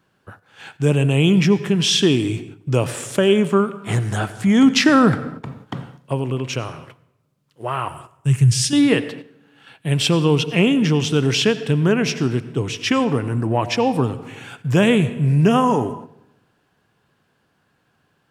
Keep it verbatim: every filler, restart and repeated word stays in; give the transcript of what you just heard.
that an angel can see the favor and the future of a little child. Wow, they can see it. And so those angels that are sent to minister to those children and to watch over them, they know